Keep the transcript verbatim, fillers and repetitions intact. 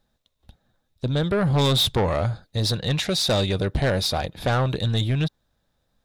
The member Holospora is an intracellular parasite found in the unicellular